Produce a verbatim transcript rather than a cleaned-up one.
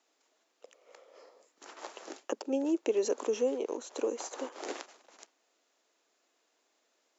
отмени перезагружение устройства